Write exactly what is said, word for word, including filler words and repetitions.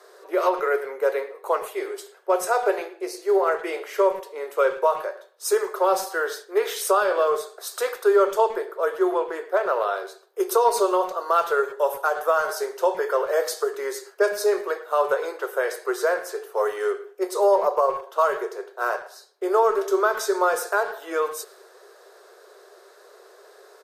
the algorithm getting confused. What's happening is you are being shoved into a bucket. Sim clusters, niche silos, stick to your topic or you will be penalized. It's also not a matter of advancing topical expertise, that's simply how the interface presents it for you. It's all about targeted ads. In order to maximize ad yields,